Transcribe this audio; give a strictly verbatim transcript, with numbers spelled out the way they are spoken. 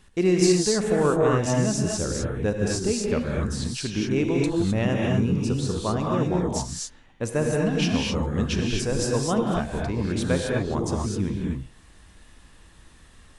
It is therefore as necessary that the state governments should be able to command the means of supplying their wants, as that the national government should possess the like faculty in respect to the wants of the Union.